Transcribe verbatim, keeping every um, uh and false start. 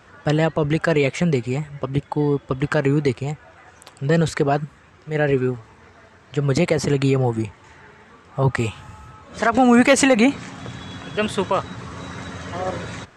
पहले आप पब्लिक का रिएक्शन देखिए, पब्लिक को पब्लिक का रिव्यू देखिए, देन उसके बाद मेरा रिव्यू जो मुझे कैसी लगी ये मूवी। ओके सर, आपको मूवी कैसी लगी? एकदम सुपर। और